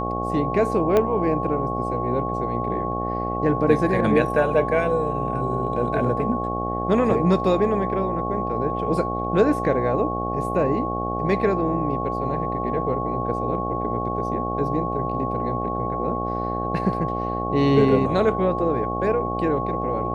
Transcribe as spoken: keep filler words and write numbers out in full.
Si en caso vuelvo, voy a entrar a este servidor que se ve increíble. Y al parecer ¿Te ya cambiaste al de acá, al, al, al, al latino? No, no, no, sí. no, todavía no me he creado una cuenta, de hecho. O sea, lo he descargado, está ahí. Me he creado un, mi personaje que quería jugar con un cazador porque me apetecía. Es bien tranquilito el gameplay con cazador. y no. no lo he jugado todavía, pero quiero, quiero probarlo.